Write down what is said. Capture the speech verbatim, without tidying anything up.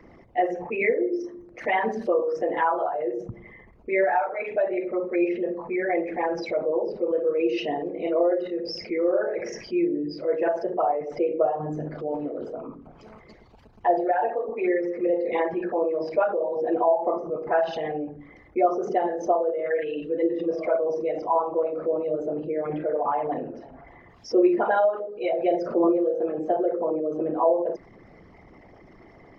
As queers, trans folks, and allies, we are outraged by the appropriation of queer and trans struggles for liberation in order to obscure, excuse, or justify state violence and colonialism. As radical queers committed to anti-colonial struggles and all forms of oppression, we also stand in solidarity with Indigenous struggles against ongoing colonialism here on Turtle Island. So we come out against colonialism and settler colonialism in all of its